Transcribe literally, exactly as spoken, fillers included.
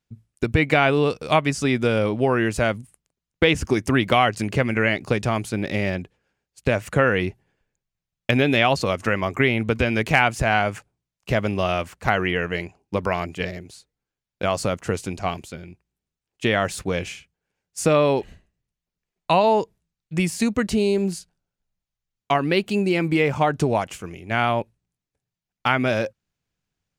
the big guy, obviously the Warriors have basically three guards in Kevin Durant, Klay Thompson, and Steph Curry. And then they also have Draymond Green, but then the Cavs have Kevin Love, Kyrie Irving, LeBron James. They also have Tristan Thompson, J R Swish. So all these super teams are making the N B A hard to watch for me. Now, I'm a